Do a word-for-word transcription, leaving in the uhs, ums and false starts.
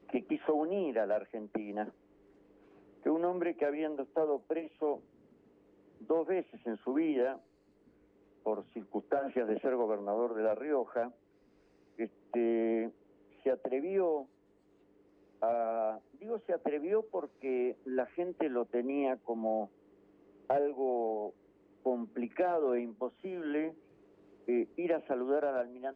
que quiso unir a la Argentina, que un hombre que habiendo estado preso dos veces en su vida por circunstancias de ser gobernador de La Rioja, este, se atrevió a, digo se atrevió porque la gente lo tenía como algo complicado e imposible, eh, ir a saludar al almirante